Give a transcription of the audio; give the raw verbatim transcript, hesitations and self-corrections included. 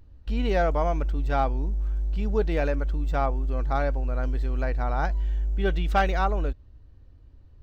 key တွေကတော့ဘာမှမထူးခြားဘူး key width တွေကလည်းမထူးခြားဘူးကျွန်တော်ထားတဲ့ပုံစံတိုင်းမျိုးကိုလိုက်ထားလိုက်ပြီးတော့ဒီ file တွေအားလုံးလည်း